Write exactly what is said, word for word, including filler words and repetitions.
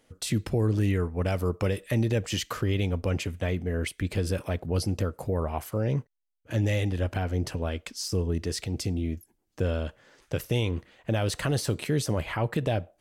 too poorly or whatever, but it ended up just creating a bunch of nightmares because it like wasn't their core offering. And they ended up having to like slowly discontinue the the thing. And I was kind of so curious. I'm like, how could that